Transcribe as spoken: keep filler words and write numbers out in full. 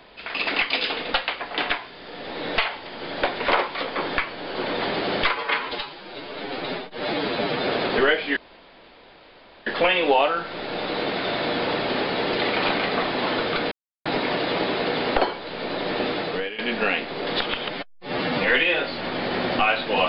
The rest of your, your cleaning water. Ready to drink. There it is. Ice water.